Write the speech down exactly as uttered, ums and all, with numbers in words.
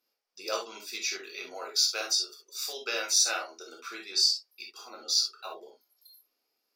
The album featured a more expansive, full-band sound than the previous eponymous album.